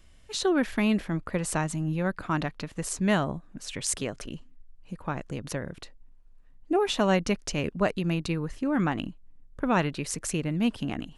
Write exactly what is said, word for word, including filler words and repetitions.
"I shall refrain from criticizing your conduct of this mill, Mister Skeelty," he quietly observed. "Nor shall I dictate what you may do with your money, provided you succeed in making any.